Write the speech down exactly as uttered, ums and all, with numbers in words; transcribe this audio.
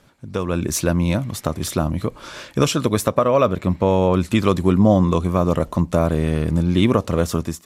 الدولة الإسلامية, lo Stato islamico, ed ho scelto questa parola perché è un po' il titolo di quel mondo che vado a raccontare nel libro attraverso le testimonianze